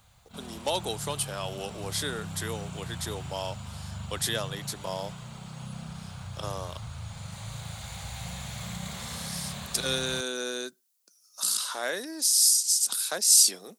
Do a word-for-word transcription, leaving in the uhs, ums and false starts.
你猫狗双全啊，我我是只有我是只有猫，我只养了一只猫。嗯，呃，还还行，